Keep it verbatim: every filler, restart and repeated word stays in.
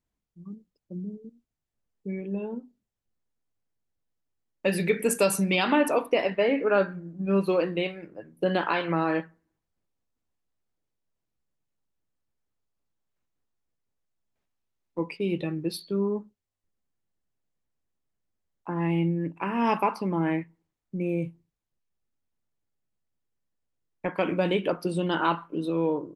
Höhle. Also gibt es das mehrmals auf der Welt oder nur so in dem Sinne einmal? Okay, dann bist du ein. Ah, warte mal. Nee. Ich habe gerade überlegt, ob du so eine Art so